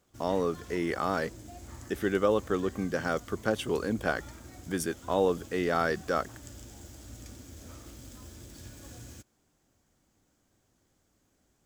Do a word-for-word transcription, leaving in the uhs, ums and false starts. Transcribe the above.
Olive A I. If you're a developer looking to have perpetual impact, visit olive A I dot com.